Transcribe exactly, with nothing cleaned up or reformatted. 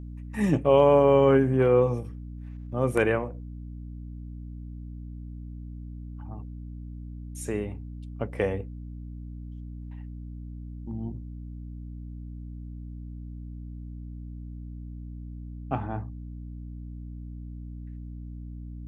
Ay, Dios. No, sería. Ajá. Sí, ok. Mm, Ajá.